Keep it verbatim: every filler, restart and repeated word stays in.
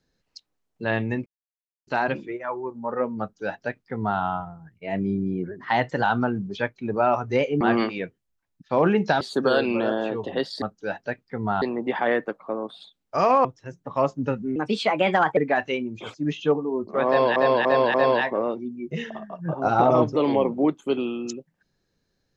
لان انت عارف ايه، اول مره ما تحتك مع يعني حياه العمل بشكل بقى دائم معاك امم غير. فقول لي انت عملت تحس بقى إن بقى في شغل تحس ما تحتك مع. إن دي حياتك خلاص. اه تحس إنت خلاص انت مفيش اجازه وهترجع تاني، مش هتسيب الشغل وتروح تعمل اه حاجه تعمل حاجه تعمل اه حاجه تعمل اه حاجه خلاص. وتيجي. اه هفضل بالظبط. مربوط في ال...